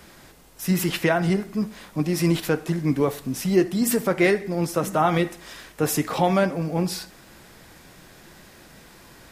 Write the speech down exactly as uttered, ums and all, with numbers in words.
sie sich fernhielten und die sie nicht vertilgen durften. Siehe, diese vergelten uns das damit, dass sie kommen, um uns